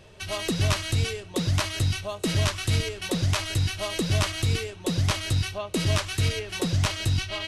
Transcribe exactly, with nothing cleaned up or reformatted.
Puff, puff, yeah, motherfucker. Puff, puff, yeah, motherfucker. Puff, puff, yeah, motherfucker. Puff, puff, yeah, motherfucker.